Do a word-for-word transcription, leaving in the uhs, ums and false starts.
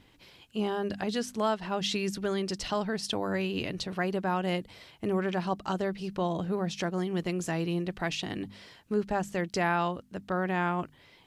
And I just love how she's willing to tell her story and to write about it in order to help other people who are struggling with anxiety and depression move past their doubt, the burnout,